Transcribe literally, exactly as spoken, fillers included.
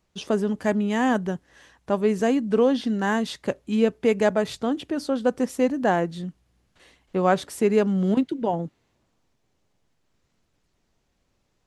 fazendo caminhada, talvez a hidroginástica ia pegar bastante pessoas da terceira idade. Eu acho que seria muito bom.